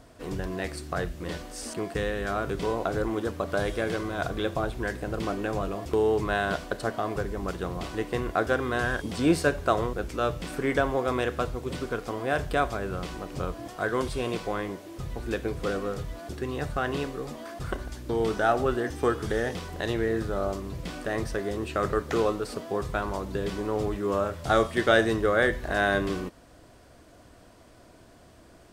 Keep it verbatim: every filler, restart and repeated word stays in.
In the next five minutes. क्योंकि यार देखो, अगर मुझे पता है कि अगर मैं अगले पाँच मिनट के अंदर मरने वाला हूँ तो मैं अच्छा काम करके मर जाऊँगा, लेकिन अगर मैं जी सकता हूँ, मतलब फ्रीडम होगा मेरे पास, मैं कुछ भी करता हूँ, यार क्या फ़ायदा। मतलब I don't see any point of living forever. दुनिया फ़ानी है bro. So that was it for today. Anyways, um, thanks again. Shout out to all the support fam out there. You know who you are. I hope you guys enjoy it, and